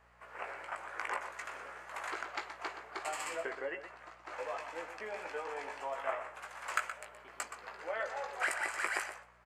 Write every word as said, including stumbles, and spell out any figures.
Ready? Hold on. There's two in the building. Watch out. Where?